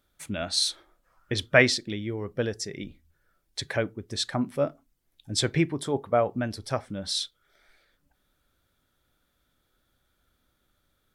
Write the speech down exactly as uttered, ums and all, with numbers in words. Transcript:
is basically your ability to cope with discomfort. And so people talk about mental toughness